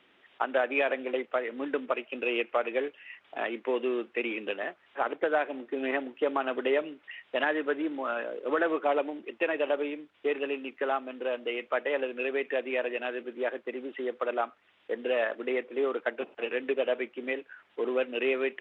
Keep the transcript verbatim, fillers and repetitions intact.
அந்த அதிகாரங்களை மீண்டும் பறிக்கின்ற ஏற்பாடுகள் இப்போது தெரிகின்றன. அடுத்ததாக மிக முக்கியமான விடயம், ஜனாதிபதி எவ்வளவு காலமும் எத்தனை தடவையும் தேர்தலில் நிற்கலாம் என்ற அந்த ஏற்பாட்டை அல்லது நிறைவேற்று அதிகார ஜனாதிபதியாக தெரிவு செய்யப்படலாம் என்ற விடயத்திலே ஒரு கட்டுப்பாடு, இரண்டு தடவைக்கு மேல் ஒருவர் நிறைவேற்று